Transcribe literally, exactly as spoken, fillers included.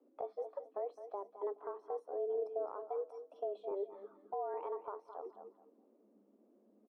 This is the first step in a process leading to authentication or an apostille.